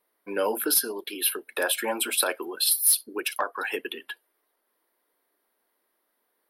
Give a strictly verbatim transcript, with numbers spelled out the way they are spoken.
No facilities for pedestrians or cyclists, which are prohibited.